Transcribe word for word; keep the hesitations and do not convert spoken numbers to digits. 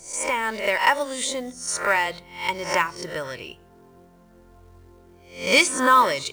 stand their evolution, spread, and adaptability. This knowledge